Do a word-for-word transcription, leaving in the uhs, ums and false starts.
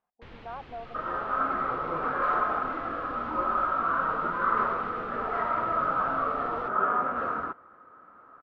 We do not know the